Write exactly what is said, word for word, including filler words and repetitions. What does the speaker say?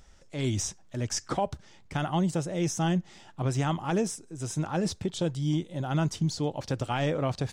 Ace. Alex Cobb kann auch nicht das Ace sein, aber sie haben alles, das sind alles Pitcher, die in anderen Teams so auf der drei oder auf der